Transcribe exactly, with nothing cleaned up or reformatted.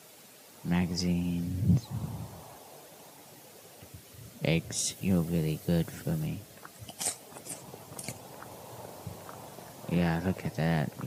magazines. Eggs, you're really good for me. Yeah, look at that.